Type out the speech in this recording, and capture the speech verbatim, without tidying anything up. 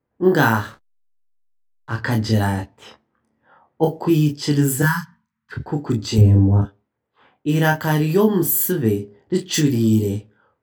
ngaha akagira ati okwiyikiriza tikukujeemwa iraka ry'omusibe ricuriire